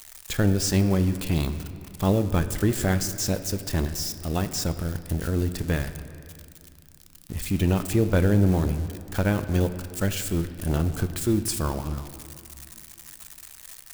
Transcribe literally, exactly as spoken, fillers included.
Turn the same way you came, followed by three fast sets of tennis, a light supper, and early to bed. If you do not feel better in the morning, cut out milk, fresh fruit, and uncooked foods for a while.